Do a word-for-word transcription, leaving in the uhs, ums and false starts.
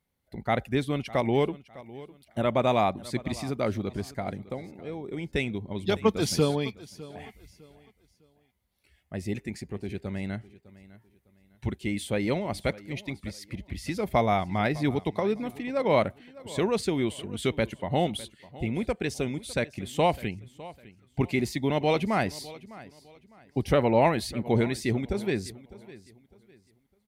Um cara que desde o ano de calouro era badalado. Você precisa dar ajuda para esse cara. Então eu, eu entendo as E a proteção, hein? Mas ele tem que se proteger também, né? Porque isso aí é um aspecto que a gente tem, precisa falar mais, e eu vou tocar o dedo na ferida agora. O seu Russell Wilson, o seu Patrick Mahomes, tem muita pressão e muito sec que eles sofrem porque eles seguram a bola demais. O Trevor Lawrence incorreu nesse erro muitas vezes.